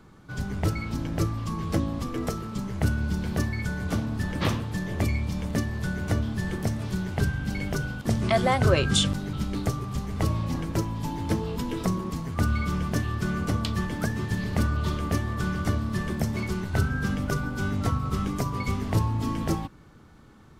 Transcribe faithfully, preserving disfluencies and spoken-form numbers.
And language.